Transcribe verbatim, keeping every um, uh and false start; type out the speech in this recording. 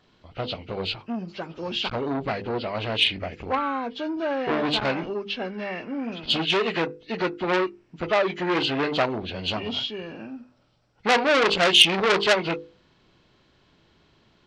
它涨多少？嗯，涨多少？从五百多涨到现在七百多。哇，真的耶，五成，五成哎，嗯，直接一个一个多不到一个月时间涨五成上来。是。那木材期货这样子